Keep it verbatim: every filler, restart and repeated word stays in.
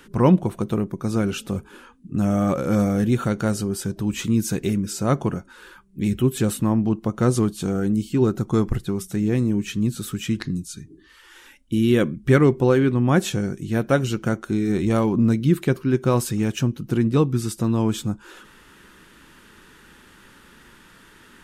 промку, в которой показали, что Риха, оказывается, это ученица Эми Сакура. И тут сейчас нам будут показывать нехилое такое противостояние ученицы с учительницей. И первую половину матча я так же, как и я на гифке отвлекался, я о чем-то трындел безостановочно.